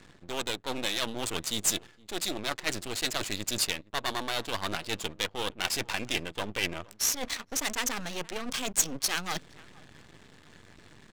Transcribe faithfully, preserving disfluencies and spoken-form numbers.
很多的功能要摸索机制。究竟我们要开始做线上学习之前，爸爸妈妈要做好哪些准备或哪些盘点的装备呢？是，我想家长们也不用太紧张哦。